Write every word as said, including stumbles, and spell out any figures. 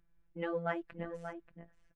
no likeness, no likeness.